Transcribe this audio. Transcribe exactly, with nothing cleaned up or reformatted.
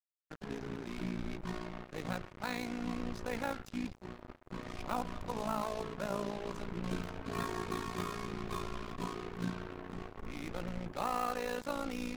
They have fangs, they have teeth, shout the loud bells and meet. Even God is uneasy